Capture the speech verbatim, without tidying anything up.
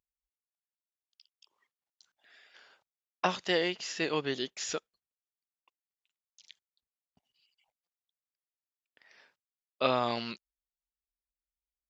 Artérix et Obélix. Hem